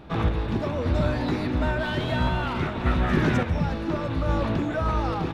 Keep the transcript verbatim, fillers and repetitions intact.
Dans les l'Himalaya, je vois comme un boulard.